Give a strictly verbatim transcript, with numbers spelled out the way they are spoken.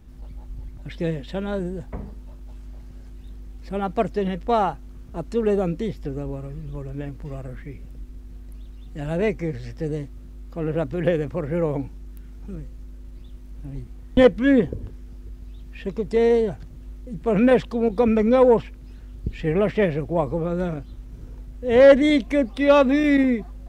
Parce que ça n'a, ça n'appartenait pas à tous les dentistes d'avoir une bonne main pour arracher. Il y en avait que c'était des, qu'on les appelait des forgerons. Oui. Oui. Il n'est plus ce côté, il passe comme comme un gosse sur la chaise, quoi. Comme un... Et dit que tu as vu